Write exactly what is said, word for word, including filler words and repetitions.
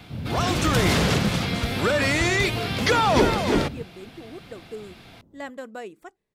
Round three. Ready, go! Điểm đến thu hút đầu tư, làm đòn bẩy phát